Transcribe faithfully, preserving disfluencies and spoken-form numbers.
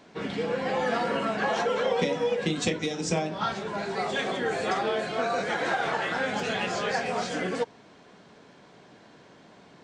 Okay, can you check the other side? Check your side.